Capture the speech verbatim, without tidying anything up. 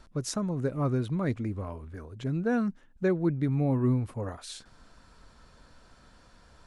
but some of the others might leave our village, and then there would be more room for us."